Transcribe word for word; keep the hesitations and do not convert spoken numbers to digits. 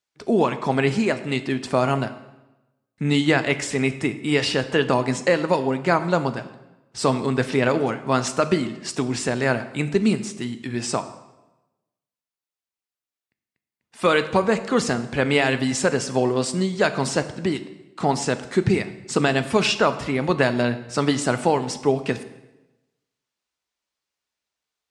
Ett år kommer det helt nytt utförande. Nya X C nittio ersätter dagens elva år gamla modell, som under flera år var en stabil storsäljare, inte minst i U S A. För ett par veckor sedan premiärvisades Volvos nya konceptbil, Concept Coupé, som är den första av tre modeller som visar formspråket